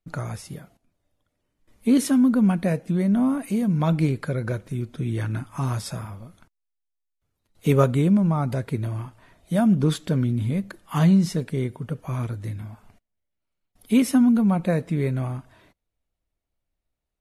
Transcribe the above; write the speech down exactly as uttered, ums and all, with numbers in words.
කාසියක්. ඒ සමග මට ඇති වෙනවා එය මගේ කරගත යුතුය යන ආසාව. ඒ වගේම මා දකිනවා යම් දුෂ්ට මිනිහෙක් අහිංසකයෙකුට පහර දෙනවා. ඒ සමග මට ඇති වෙනවා